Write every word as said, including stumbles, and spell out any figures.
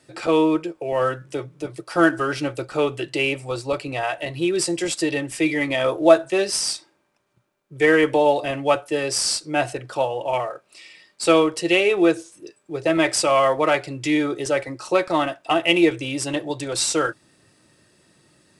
code or the, the current version of the code that Dave was looking at, and he was interested in figuring out what this variable and what this method call are. So today with, with M X R, what I can do is I can click on any of these and it will do a search.